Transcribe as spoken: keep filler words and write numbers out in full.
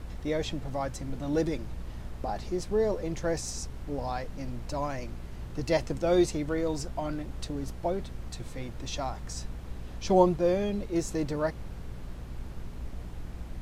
The ocean provides him with a living, but his real interests lie in dying, the death of those he reels on to his boat to feed the sharks. Sean Byrne is the direct